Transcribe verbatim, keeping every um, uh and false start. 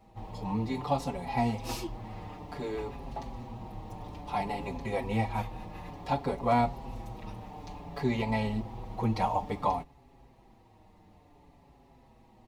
ผมยื่นข้อเสนอให้คือภายในหนึ่งเดือนนี้ครับถ้าเกิดว่าคือยังไงคุณจะออกไปก่อน